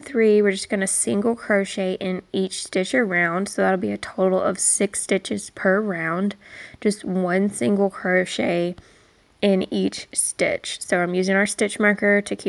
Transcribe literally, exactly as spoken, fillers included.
three, we're just going to single crochet in each stitch around, so that'll be a total of six stitches per round, just one single crochet in each stitch. So I'm using our stitch marker to keep